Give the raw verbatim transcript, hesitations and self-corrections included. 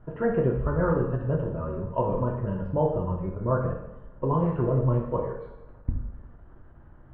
A trinket of primarily sentimental value, although it might command a small sum on the open market, belonging to one of my employers.